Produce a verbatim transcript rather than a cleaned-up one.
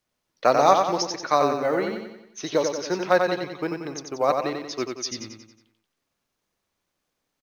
Danach musste Carl Wery sich aus gesundheitlichen Gründen ins Privatleben zurückziehen.